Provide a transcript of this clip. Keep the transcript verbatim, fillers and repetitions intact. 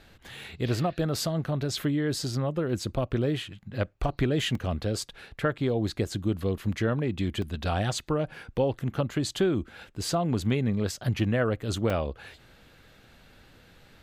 It has not been a song contest for years, says another. It's a population a population contest. Turkey always gets a good vote from Germany due to the diaspora. Balkan countries too. The song was meaningless and generic as well.